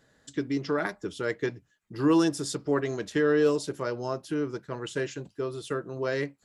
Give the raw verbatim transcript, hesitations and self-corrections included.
could be interactive. So I could drill into supporting materials if I want to, if the conversation goes a certain way.